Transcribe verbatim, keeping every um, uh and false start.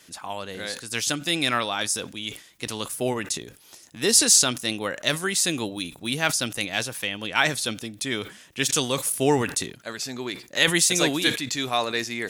It's holidays, because right. there's something in our lives that we get to look forward to. This is something where every single week we have something as a family. I have something too, just to look forward to. Every single week. Every single it's like week. fifty-two holidays a year.